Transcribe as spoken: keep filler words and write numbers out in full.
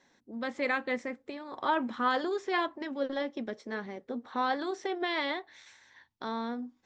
बसेरा कर सकती हूँ। और भालू से आपने बोला कि बचना है, तो भालू से मैं अ